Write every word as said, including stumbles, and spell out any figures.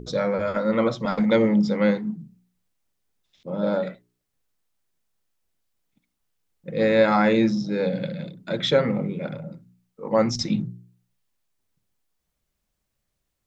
يعني أنا بسمع أجنبي من زمان. ف إيه عايز آه، أكشن ولا رومانسي؟